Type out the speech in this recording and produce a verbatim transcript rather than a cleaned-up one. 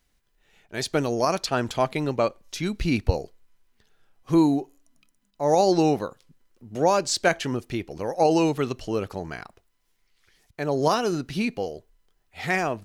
And I spend a lot of time talking about two people who are all over, broad spectrum of people. They're all over the political map. And a lot of the people have